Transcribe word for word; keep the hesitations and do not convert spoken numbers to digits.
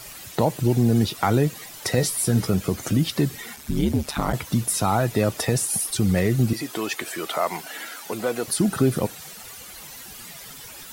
Dort wurden nämlich alle Testzentren verpflichtet, jeden Tag die Zahl der Tests zu melden, die sie durchgeführt haben. Und weil wir Zugriff auf